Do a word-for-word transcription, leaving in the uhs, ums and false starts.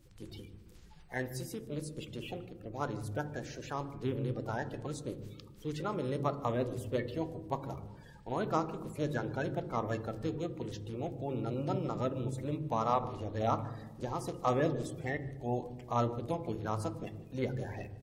की थी। NCC police station के प्रभारी इंस्पेक्टर सुशांत देव ने बताया कि पुलिस ने सूचना मिलने पर अवैध घुसपैठियों को पकड़ा। उन्होंने कहा कि खुफिया जानकारी पर कार्रवाई करते हुए पुलिस टीमों को नंदन नगर मुस्लिम पारा भेजा गया, जहां से अवैध घुसपैठ को आरोपितों को हिरासत में लिया गया है।